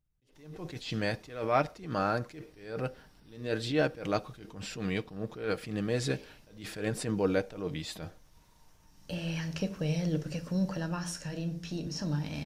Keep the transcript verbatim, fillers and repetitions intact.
Il tempo che ci metti a lavarti, ma anche per l'energia e per l'acqua che consumi. Io comunque a fine mese la differenza in bolletta l'ho vista. E anche quello, perché comunque la vasca riempì, insomma, è